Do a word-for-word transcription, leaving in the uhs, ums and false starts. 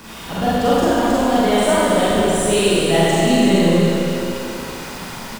But Doctor Matonga, there are some that will say that even